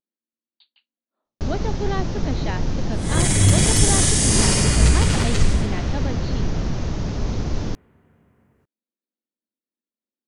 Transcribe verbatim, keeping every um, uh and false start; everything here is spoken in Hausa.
Wata fura suka sha suka kasa, wata fura suka sha suka kasa aiki suna ta bacci.